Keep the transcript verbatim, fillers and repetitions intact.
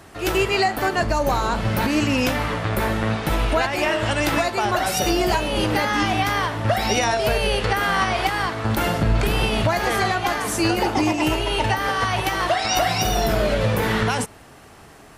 Hindi nila ito nagawa, Billy. Pwedeng, ano pwedeng mag-steal ang team na di. Ayan, pwede. Pwede sila mag-steal, Billy.